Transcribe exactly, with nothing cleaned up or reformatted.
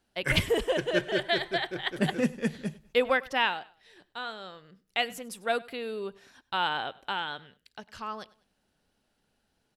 Like, it worked out. Um, and since Roku, uh, um, a calling,